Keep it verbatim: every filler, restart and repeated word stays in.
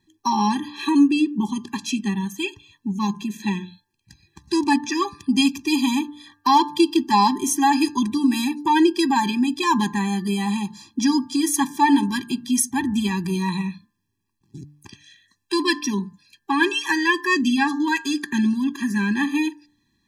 और हम भी बहुत अच्छी तरह से वाकिफ हैं। तो बच्चों देखते हैं आपकी किताब इस्लाही उर्दू में पानी के बारे में क्या बताया गया है, जो कि सफ़ा नंबर इक्कीस पर दिया गया है। तो बच्चों पानी अल्लाह का दिया हुआ एक अनमोल खजाना है